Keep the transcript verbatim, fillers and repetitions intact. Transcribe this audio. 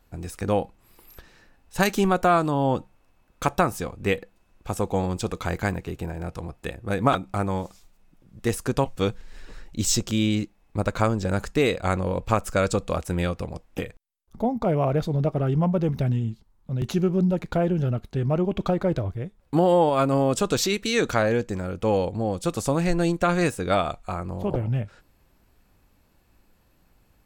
なんですけど、最近またあの買ったんですよ。でパソコンをちょっと買い替えなきゃいけないなと思って、まああのデスクトップ一式また買うんじゃなくて、あのパーツからちょっと集めようと思って。今回はあれ、そのだから今までみたいにあの一部分だけ変えるんじゃなくて丸ごと買い替えたわけ？もうあのちょっと シーピーユー 変えるってなると、もうちょっとその辺のインターフェースがあのそうだよね。